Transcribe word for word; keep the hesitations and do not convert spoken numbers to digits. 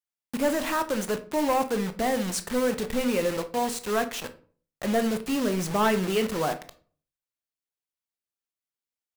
because it happens that pull often bends current opinion in the false direction, and then the feelings bind the intellect.